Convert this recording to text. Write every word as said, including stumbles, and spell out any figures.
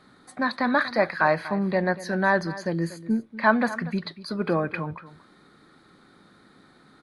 Erst nach der Machtergreifung der Nationalsozialisten kam das Gebiet zur Bedeutung.